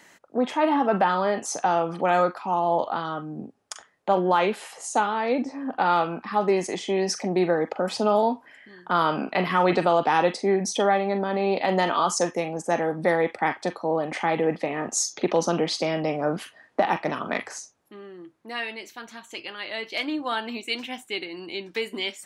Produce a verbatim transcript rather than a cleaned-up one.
we try to have a balance of what I would call um, the life side, um, how these issues can be very personal, mm. um, and how we develop attitudes to writing and money, and then also things that are very practical and try to advance people's understanding of the economics. Mm. No, and it's fantastic, and I urge anyone who's interested in, in business